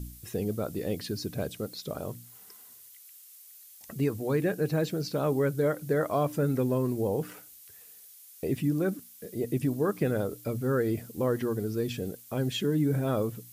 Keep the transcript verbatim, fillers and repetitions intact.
thing about the anxious attachment style. The avoidant attachment style, where they're they're often the lone wolf. If you live, if you work in a, a very large organization, I'm sure you have